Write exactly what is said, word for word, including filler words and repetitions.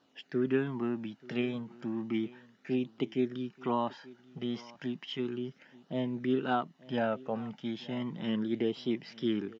Students will be trained to be critically cross-disciplinary and build up their communication and leadership skills.